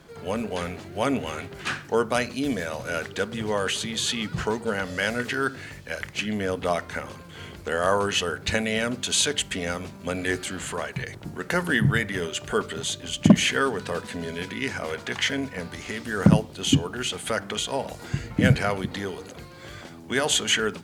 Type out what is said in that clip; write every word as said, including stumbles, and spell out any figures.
one one one one or by email at w r c c program manager at gmail dot com. Their hours are ten a.m. to six p.m. Monday through Friday. Recovery Radio's purpose is to share with our community how addiction and behavioral health disorders affect us all and how we deal with them. We also share the